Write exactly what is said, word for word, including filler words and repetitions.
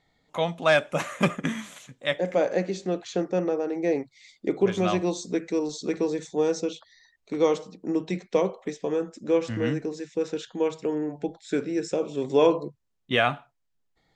Completa. É que Epá, é que isto não acrescenta nada a ninguém. Eu curto pois mais não. daqueles, daqueles, daqueles influencers que gosto, tipo, no TikTok, principalmente, gosto mais Uhum. daqueles influencers que mostram um pouco do seu dia, sabes? O vlog. Yeah.